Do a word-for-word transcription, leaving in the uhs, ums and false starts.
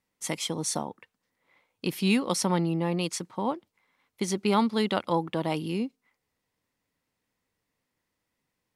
sexual assault. If you or someone you know need support, visit beyond blue dot org dot a u